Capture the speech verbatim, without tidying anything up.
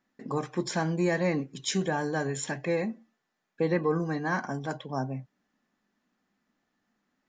Gorputz handiaren itxura alda dezake, bere bolumena aldatu gabe.